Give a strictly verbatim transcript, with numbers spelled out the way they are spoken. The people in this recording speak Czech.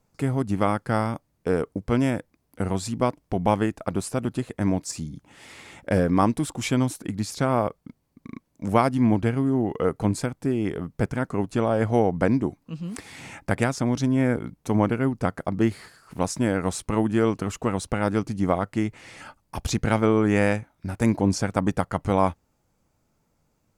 českého diváka e, úplně rozhýbat, pobavit a dostat do těch emocí. E, mám tu zkušenost, i když třeba uvádím, moderuju koncerty Petra Kroutila, jeho bandu, mm-hmm. tak já samozřejmě to moderuju tak, abych vlastně rozproudil, trošku rozparádil ty diváky a připravil je na ten koncert, aby ta kapela